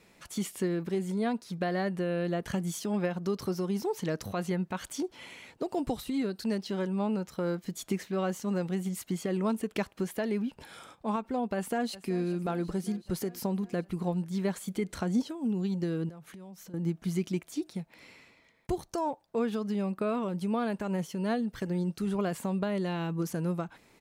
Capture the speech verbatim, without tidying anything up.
Artiste brésilien qui balade la tradition vers d'autres horizons, c'est la troisième partie. Donc on poursuit tout naturellement notre petite exploration d'un Brésil spécial loin de cette carte postale. Et oui, en rappelant en passage que bah, le Brésil possède sans doute la plus grande diversité de traditions, nourrie d'influences des plus éclectiques. Pourtant, aujourd'hui encore, du moins à l'international, prédomine toujours la samba et la bossa nova.